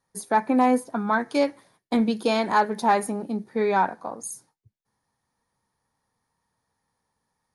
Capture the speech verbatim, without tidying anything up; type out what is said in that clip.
recognized a market and began advertising in periodicals.